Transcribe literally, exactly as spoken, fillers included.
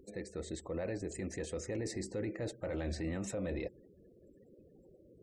Textos escolares de Ciencias Sociales e Históricas para la enseñanza media.